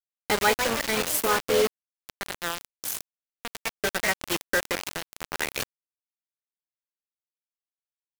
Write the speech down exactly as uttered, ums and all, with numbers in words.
I like them kind of sloppy. Uh, it doesn't have to be perfect.